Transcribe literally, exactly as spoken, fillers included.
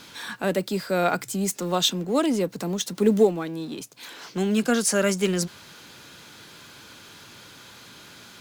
таких активистов в вашем городе, потому что по-любому они есть. Ну, мне кажется, раздельно